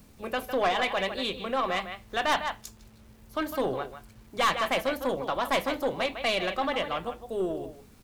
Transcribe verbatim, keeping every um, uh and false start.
มึงจะสวยอะไรกว่านั้นอีกมึงนึกออกไหมแล้วแบบส้นสูงอะอยากจะใส่ส้นสูงแต่ว่าใส่ส้นสูงไม่เป็นแล้วก็มาเดือดร้อนพวกกู